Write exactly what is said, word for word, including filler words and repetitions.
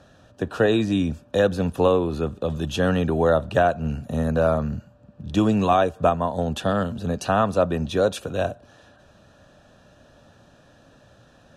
the crazy ebbs and flows of, of the journey to where I've gotten, and um, doing life by my own terms. And at times I've been judged for that.